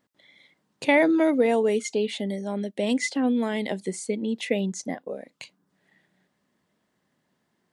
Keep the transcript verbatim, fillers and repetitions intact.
Carramar railway station is on the Bankstown line of the Sydney Trains network.